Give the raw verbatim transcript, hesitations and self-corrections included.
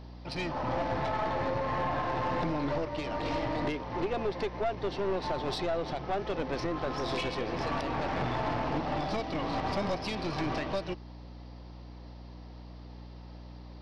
Sí. Como mejor quiera. Bien, dígame usted cuántos son los asociados, a cuántos representan su asociación. Nosotros son doscientos sesenta y cuatro.